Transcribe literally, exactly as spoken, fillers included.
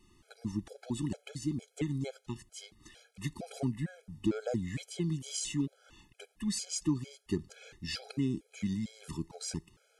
Nous vous proposons la deuxième et dernière partie du compte-rendu de la huitième édition de Tous Historiques, journée du livre consacrée